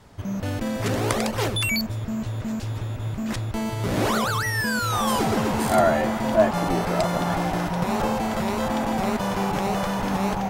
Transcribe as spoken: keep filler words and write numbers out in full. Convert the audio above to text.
Alright, that could be a problem.